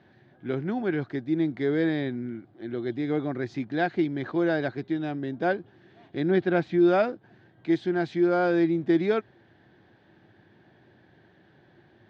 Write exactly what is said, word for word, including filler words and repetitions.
los números que tienen que ver en, en lo que tiene que ver con reciclaje y mejora de la gestión ambiental en nuestra ciudad, que es una ciudad del interior.